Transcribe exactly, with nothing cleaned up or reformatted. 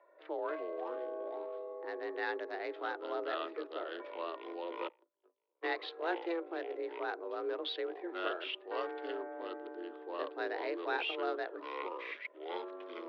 fourth, and then down to the A flat below that with your third. Next, left hand play the D flat below middle C with your first. Left hand play the D flat. Then play the A flat below that with your first.